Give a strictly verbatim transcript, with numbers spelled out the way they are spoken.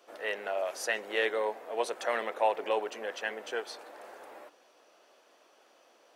in uh, San Diego. It was a tournament called the Global Junior Championships.